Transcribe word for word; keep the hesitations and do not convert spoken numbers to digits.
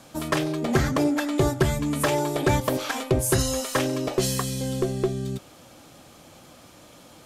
نعمل منه كنز ولفحة صوف.